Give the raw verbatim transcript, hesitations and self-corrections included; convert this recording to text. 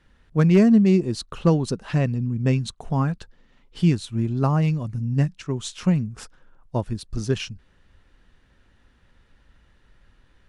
When the enemy is close at hand and remains quiet, he is relying on the natural strength of his position.